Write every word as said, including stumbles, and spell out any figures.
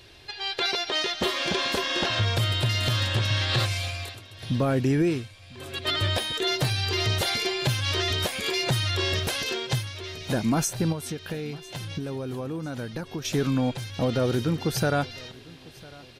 बाडीवे د مست موسیقي لولولونه د ډکو شیرونو او د اوریدونکو سره